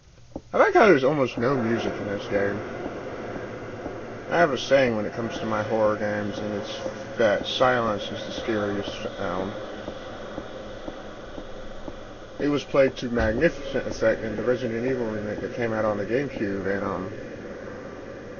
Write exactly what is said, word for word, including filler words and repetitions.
I like how there's almost no music in this game. I have a saying when it comes to my horror games, and it's that silence is the scariest sound. It was played to magnificent effect in the Resident Evil remake that came out on the GameCube, and um,